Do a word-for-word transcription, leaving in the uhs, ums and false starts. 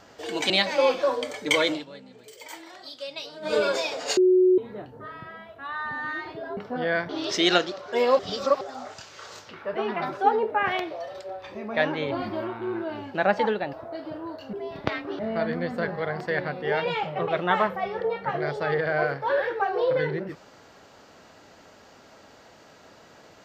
Mungkin ya. Dibawain, dibawain, dibawain. Ya, si Lodi. Kandi. Narasi dulu kan. Hari ini saya kurang sehat ya. Oh, karena apa? Karena saya